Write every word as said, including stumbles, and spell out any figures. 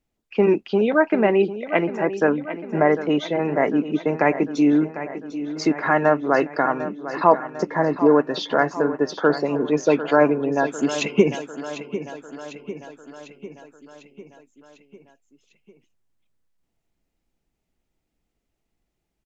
Can Can you recommend any, any types of meditation that you, you think I could do to kind of like um help to kind of deal with the stress of this person who's just like driving me nuts these days?